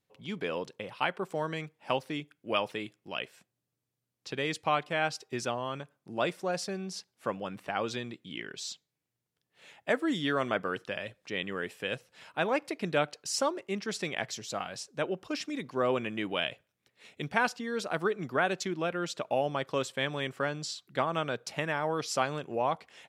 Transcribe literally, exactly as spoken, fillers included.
you build a high-performing, healthy, wealthy life. Today's podcast is on life lessons from one thousand years. Every year on my birthday, January fifth, I like to conduct some interesting exercise that will push me to grow in a new way. In past years, I've written gratitude letters to all my close family and friends, gone on a ten-hour silent walk,